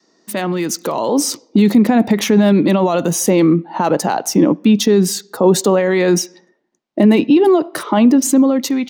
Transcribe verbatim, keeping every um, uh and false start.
family is gulls. You can kind of picture them in a lot of the same habitats, you know, beaches, coastal areas, and they even look kind of similar to each